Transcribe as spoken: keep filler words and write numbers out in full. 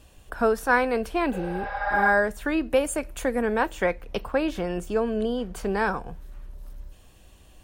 Cosine and tangent are three basic trigonometric equations you'll need to know.